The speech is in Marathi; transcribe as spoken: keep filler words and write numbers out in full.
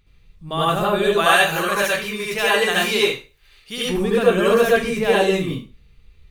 माझा वेळ वाया घालवण्यासाठी मी इथे आले नाहीये. ही भूमिका मिळवण्यासाठी इथे आले मी.